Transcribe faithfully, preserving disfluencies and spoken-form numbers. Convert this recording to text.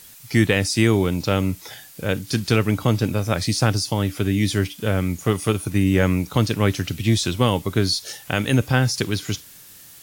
good S E O and um, uh, d- delivering content that's actually satisfied for the user, um, for, for for the um, content writer to produce as well. Because um, in the past it was